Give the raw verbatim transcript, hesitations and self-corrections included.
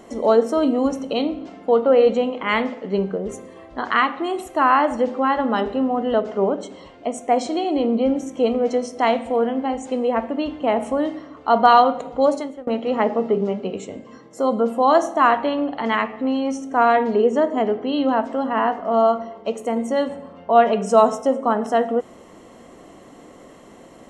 is also used in photoaging and wrinkles. Now, acne scars require a multimodal approach, especially in Indian skin, which is type four and five skin. We have to be careful about post-inflammatory hyperpigmentation. So before starting an acne scar laser therapy, you have to have a extensive or exhaustive consult with